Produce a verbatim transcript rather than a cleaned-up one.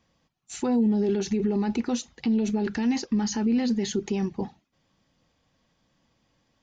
Fue uno de los diplomáticos en los Balcanes más hábiles de su tiempo.